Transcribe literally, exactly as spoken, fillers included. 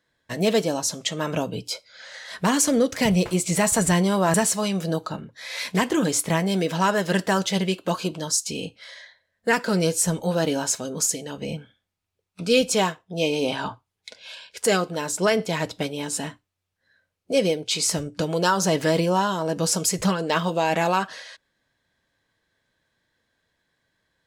A nevedela som, čo mám robiť. Mala som nutkanie ísť zasa za ňou a za svojim vnukom. Na druhej strane mi v hlave vrtal červík pochybností. Nakoniec som uverila svojmu synovi. Dieťa nie je jeho. Chce od nás len ťahať peniaze. Neviem, či som tomu naozaj verila, alebo som si to len nahovárala,